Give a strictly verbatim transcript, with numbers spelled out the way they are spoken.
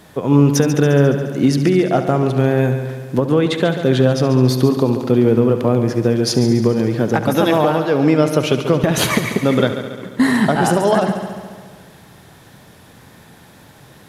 V centre izby a tam sme vo dvojičkách, takže ja som s Turkom, ktorý je dobre po anglicky, takže s ním výborne vychádza. Ako sa v pohode, umýva sa všetko? Jasne. Dobre. Ako sa volá?